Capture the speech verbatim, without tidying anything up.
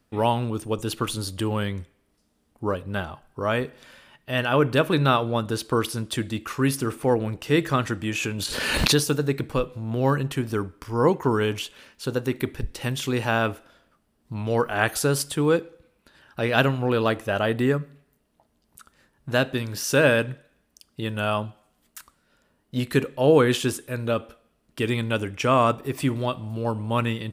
wrong with what this person's doing right now, right? And I would definitely not want this person to decrease their four oh one k contributions just so that they could put more into their brokerage so that they could potentially have more access to it. I, I don't really like that idea. That being said, you know, you could always just end up getting another job if you want more money